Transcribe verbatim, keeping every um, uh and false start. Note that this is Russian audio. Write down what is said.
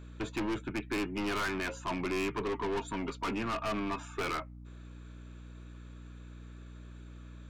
выступить перед Генеральной Ассамблеей под руководством господина ан-Нассера.